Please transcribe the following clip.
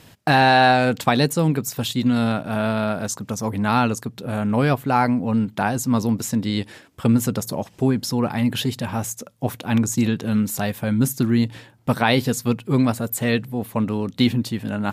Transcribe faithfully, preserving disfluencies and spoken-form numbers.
Äh, Twilight Zone gibt es verschiedene, äh, es gibt das Original, es gibt äh, Neuauflagen und da ist immer so ein bisschen die Prämisse, dass du auch pro Episode eine Geschichte hast, oft angesiedelt im Sci-Fi-Mystery-Bereich. Es wird irgendwas erzählt, wovon du definitiv in der